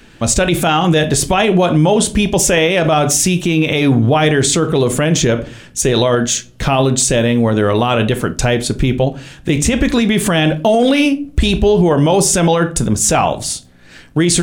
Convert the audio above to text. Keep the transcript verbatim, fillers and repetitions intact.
A study found that despite what most people say about seeking a wider circle of friendship, say a large college setting where there are a lot of different types of people, they typically befriend only people who are most similar to themselves. Research